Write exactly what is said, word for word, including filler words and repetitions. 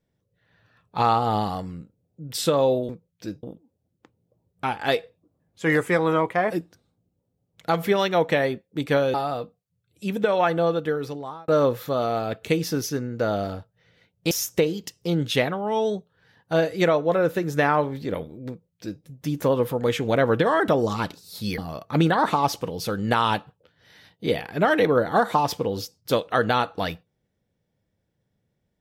Um, so I, I so you're feeling okay? I, I'm feeling okay because uh, even though I know that there's a lot of uh, cases in the in state in general, uh, you know, one of the things now, you know, the detailed information, whatever, there aren't a lot here. Uh, I mean, our hospitals are not, yeah, in our neighborhood, our hospitals don't, are not like